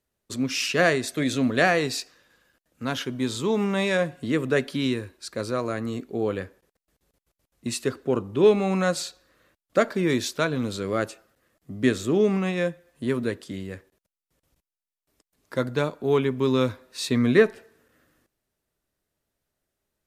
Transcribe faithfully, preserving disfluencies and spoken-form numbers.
возмущаясь, то изумляясь. «Наша безумная Евдокия», — сказала о ней Оля. И с тех пор дома у нас так ее и стали называть — безумная Евдокия. Когда Оле было семь лет,